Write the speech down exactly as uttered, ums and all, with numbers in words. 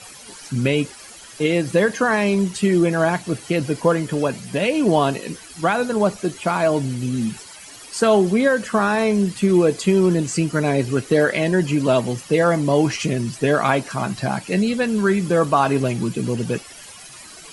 make is they're trying to interact with kids according to what they want rather than what the child needs. So we are trying to attune and synchronize with their energy levels, their emotions, their eye contact, and even read their body language a little bit.